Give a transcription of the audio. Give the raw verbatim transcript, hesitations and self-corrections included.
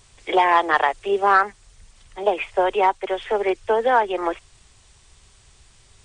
la narrativa, la historia, pero sobre todo hay emociones